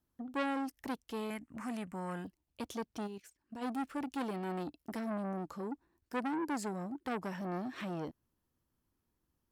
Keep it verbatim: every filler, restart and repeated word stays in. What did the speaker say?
Football, cricket, volleyball, athletics बायदिफोर गेलेनानै गावनि मुंखौ गोबां गोजौआव दावगाहोनो हायो।